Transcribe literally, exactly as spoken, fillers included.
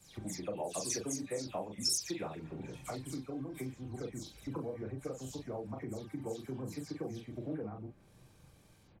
Se publica anual, Associação de Séries Salva Vidas, sediada em Brasília. A instituição não tem fins lucrativos e promove a recuperação social, material e espiritual do seu manter especialmente o condenado